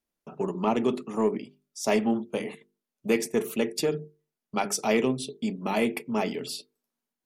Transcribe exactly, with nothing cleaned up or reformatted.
por Margot Robbie, Simon Pegg, Dexter Fletcher, Max Irons y Mike Myers.